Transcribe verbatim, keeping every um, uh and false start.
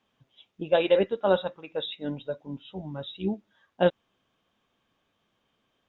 I gairebé totes les aplicacions de consum massiu es